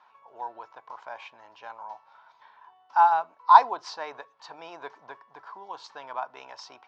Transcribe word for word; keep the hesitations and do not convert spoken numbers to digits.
or with the profession in general. Uh, I would say that, to me, the, the, the coolest thing about being a C